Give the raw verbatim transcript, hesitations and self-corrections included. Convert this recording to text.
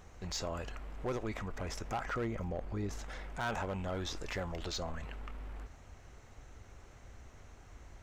inside, whether we can replace the battery and what with, and have a nose at the general design.